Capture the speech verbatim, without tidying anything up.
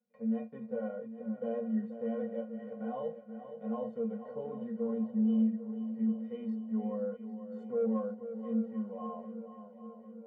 connected to embed your static F T M L and also the code you're going to need to paste your store into um,